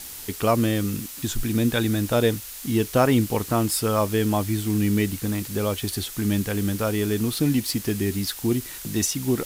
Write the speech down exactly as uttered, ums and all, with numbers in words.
reclame și suplimente alimentare, e tare important să avem avizul unui medic înainte de la aceste suplimente alimentare. Ele nu sunt lipsite de riscuri. Desigur,